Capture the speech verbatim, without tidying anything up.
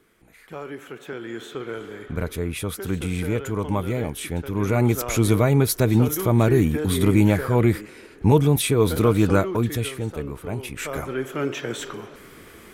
Bracia i siostry, dziś wieczór, odmawiając święty różaniec, przyzywajmy wstawiennictwa Maryi, uzdrowienia chorych, modląc się o zdrowie dla Ojca Świętego Franciszka.